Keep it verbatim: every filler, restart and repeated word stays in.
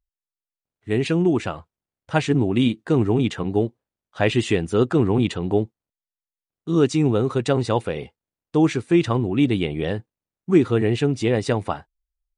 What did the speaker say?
人生路上，他是努力更容易成功，还是选择更容易成功？鄂靖文和张小斐都是非常努力的演员，为何人生截然相反？